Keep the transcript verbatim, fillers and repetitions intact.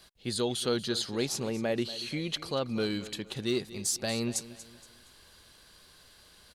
He's also just recently made a huge club move to Cadiz in Spain's